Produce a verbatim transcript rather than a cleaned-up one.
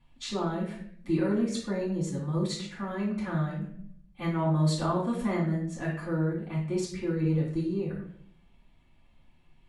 Life, the early spring is the most trying time, and almost all the famines occurred at this period of the year.